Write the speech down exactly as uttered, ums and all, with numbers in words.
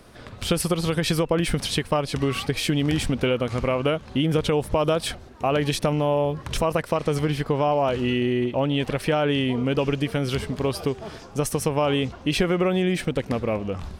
Przez to też trochę się złapaliśmy w trzeciej kwarcie, bo już tych sił nie mieliśmy tyle tak naprawdę i im zaczęło wpadać, ale gdzieś tam no czwarta kwarta zweryfikowała i oni nie trafiali, my dobry defense żeśmy po prostu zastosowali i się wybroniliśmy tak naprawdę.